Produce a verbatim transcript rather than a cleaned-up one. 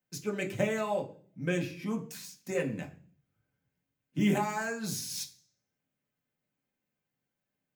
Mister Mikhail Mishustin. He has